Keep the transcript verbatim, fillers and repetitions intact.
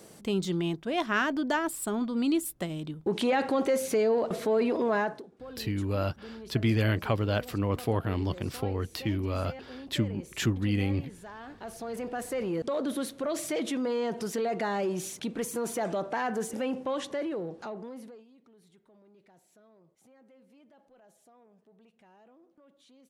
Entendimento errado da ação do Ministério. O que aconteceu foi um ato to uh, to be there and cover that for North Fork, and I'm looking forward to uh, to to reading ações em parceria. Todos os procedimentos legais que precisam ser adotados vêm posterior. Alguns veículos de comunicação, sem a devida apuração, publicaram notícias